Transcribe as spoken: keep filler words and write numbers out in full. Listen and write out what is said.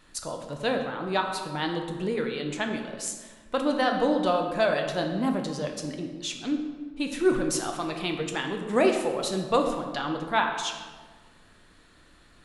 It's called for the third round. The Oxford man looked bleary and tremulous, but with that bulldog courage that never deserts an Englishman, he threw himself on the Cambridge man with great force, and both went down with a crash.